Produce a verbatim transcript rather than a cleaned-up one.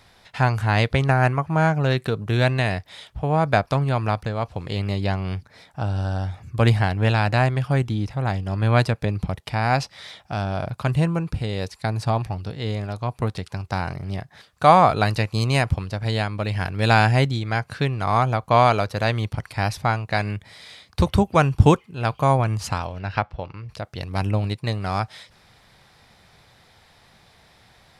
ห่างหายไปนานมากๆเลยเกือบเดือนน่ะเพราะว่าแบบต้องยอมรับเลยว่าผมเองเนี่ยยังเอ่อบริหารเวลาได้ไม่ค่อยดีเท่าไหร่เนาะไม่ว่าจะเป็นพอดแคสต์เอ่อคอนเทนต์บนเพจการซ้อมของตัวเองแล้วก็โปรเจกต์ต่างๆอย่างเนี้ยก็หลังจากนี้เนี่ยผมจะพยายามบริหารเวลาให้ดีมากขึ้นเนาะแล้วก็เราจะได้มีพอดแคสต์ฟังกันทุกๆวันพุธแล้วก็วันเสาร์นะครับผมจะเปลี่ยนวันลงนิดนึงเนาะ